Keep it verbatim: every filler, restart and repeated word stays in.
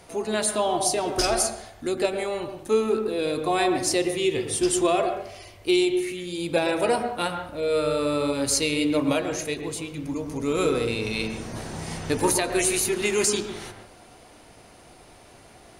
Pour l'instant, c'est en place. Le camion peut euh, quand même servir ce soir. Et puis, ben voilà, hein, euh, c'est normal, je fais aussi du boulot pour eux. Et c'est pour ça que je suis sur l'île aussi.